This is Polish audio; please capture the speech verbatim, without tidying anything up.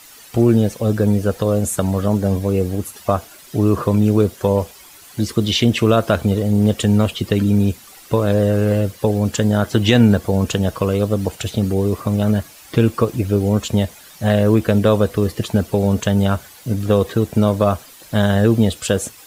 wspólnie z organizatorem, z samorządem województwa uruchomiły po blisko dziesięciu latach nieczynności tej linii połączenia, codzienne połączenia kolejowe, bo wcześniej było uruchamiane tylko i wyłącznie weekendowe, turystyczne połączenia do Trutnowa, również przez